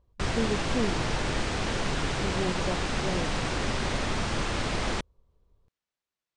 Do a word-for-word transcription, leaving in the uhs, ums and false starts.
He retreated and warded off the flames.